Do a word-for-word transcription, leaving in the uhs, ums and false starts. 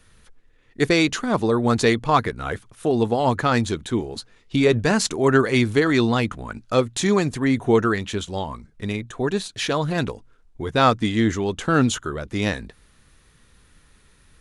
If a traveler wants a pocket knife full of all kinds of tools, he had best order a very light one of two and three quarter inches long in a tortoise shell handle without the usual turn screw at the end.